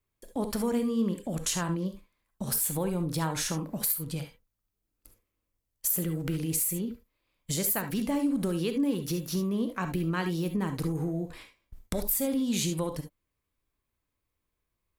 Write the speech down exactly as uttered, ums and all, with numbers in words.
otvorenými očami o svojom ďalšom osude. Sľúbili si, že sa vydajú do jednej dediny, aby mali jedna druhú po celý život.